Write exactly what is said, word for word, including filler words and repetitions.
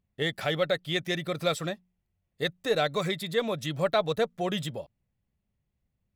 ଏ ଖାଇବାଟା କିଏ ତିଆରି କରିଥିଲା ଶୁଣେ? ଏତେ ରାଗ ହେଇଚି ଯେ ମୋ' ଜିଭଟା ବୋଧେ ପୋଡ଼ିଯିବ ।